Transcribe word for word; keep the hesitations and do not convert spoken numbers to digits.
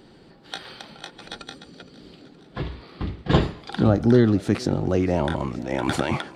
They're like literally fixing to lay down on the damn thing.